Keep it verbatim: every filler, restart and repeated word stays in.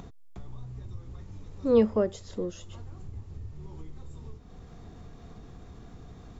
не хочет слушать